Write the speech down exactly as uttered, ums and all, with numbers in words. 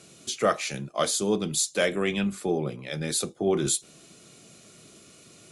destruction, I saw them staggering and falling, and their supporters